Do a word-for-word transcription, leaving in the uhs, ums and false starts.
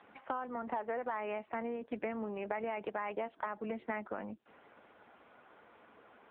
سال منتظر برگشتن یکی بمونی ولی اگه برگشت قبولش نکنی.